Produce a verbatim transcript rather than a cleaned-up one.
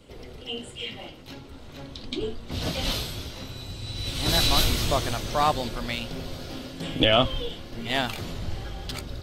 And that monkey's fucking a problem for me. Yeah? Yeah.